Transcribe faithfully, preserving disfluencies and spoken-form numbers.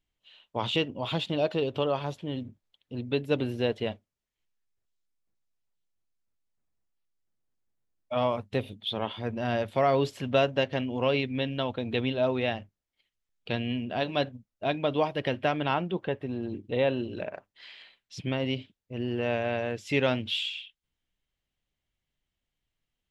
وحشني وحشني الاكل الايطالي، وحشني ال- البيتزا بالذات يعني. اه اتفق بصراحه. آه، فرع وسط البلد ده كان قريب منا وكان جميل قوي يعني. كان اجمد اجمد واحده اكلتها من عنده كانت ال- اللي هي ال- اسمها إيه دي، السي رانش.